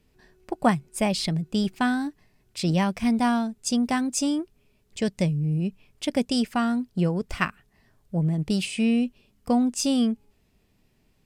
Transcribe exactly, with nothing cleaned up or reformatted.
不管在什么地方，只要看到金刚经，就等于这个地方有塔，我们必须恭敬